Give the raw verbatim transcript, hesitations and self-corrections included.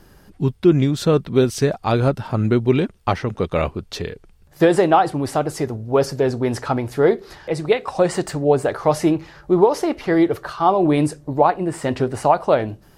উত্তর new south ওয়েলসে আঘাত হানবে বলে আশঙ্কা করা হচ্ছে। Thursday night is when we start to see the worst of those winds coming through. As we get closer towards that crossing, we will see a period of calmer winds right in the centre of the cyclone.